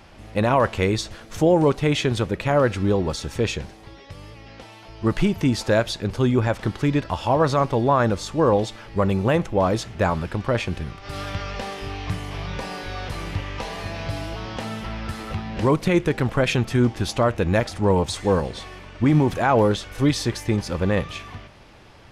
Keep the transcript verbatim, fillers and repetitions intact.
In our case, four rotations of the carriage wheel was sufficient. Repeat these steps until you have completed a horizontal line of swirls running lengthwise down the compression tube. Rotate the compression tube to start the next row of swirls. We moved ours three sixteenths of an inch.